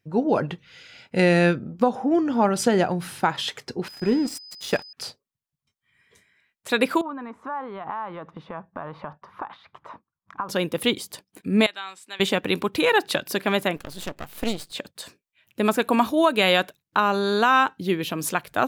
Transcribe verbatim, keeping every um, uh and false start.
gård. Eh, vad hon har att säga om färskt och fryst kött. Traditionen i Sverige är ju att vi köper kött färskt. Alltså inte fryst. Medan när vi köper importerat kött så kan vi tänka oss att köpa fryst kött. Det man ska komma ihåg är ju att alla djur som slaktas